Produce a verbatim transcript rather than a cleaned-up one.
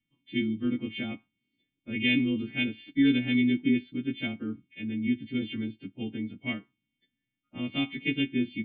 to vertical chop. But again, we'll just kind of spear the heminucleus with the chopper and then use the two instruments to pull things apart. On a softer case like this, you